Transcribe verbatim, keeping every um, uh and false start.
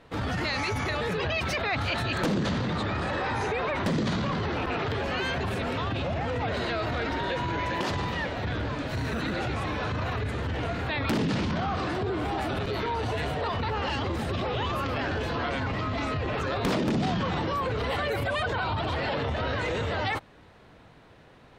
Yeah, me too. What are you doing?